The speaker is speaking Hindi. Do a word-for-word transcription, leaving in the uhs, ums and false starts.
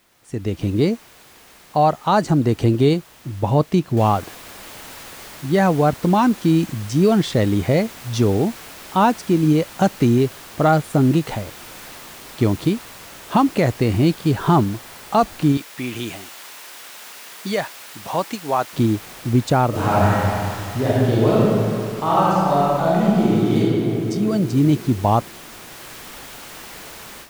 से देखेंगे और आज हम देखेंगे भौतिकवाद। यह वर्तमान की जीवन शैली है जो आज के लिए अति प्रासंगिक है, क्योंकि हम कहते हैं कि हम अब की पीढ़ी हैं। यह भौतिकवाद की विचारधारा है। यह केवल आज और अभी के लिए जीवन जीने की बात